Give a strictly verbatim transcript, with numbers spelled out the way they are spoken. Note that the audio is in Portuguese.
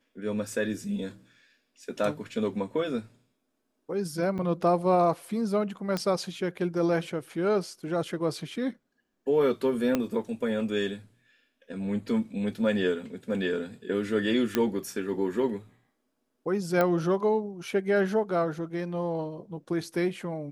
ver uma sériezinha. Você tá curtindo alguma coisa? Pois é, mano, eu tava finzão de começar a assistir aquele The Last of Us. Tu já chegou a assistir? Pô, eu tô vendo, tô acompanhando ele. É muito, muito maneiro, muito maneiro. Eu joguei o jogo, você jogou o jogo? Pois é, o jogo eu cheguei a jogar. Eu joguei no, no PlayStation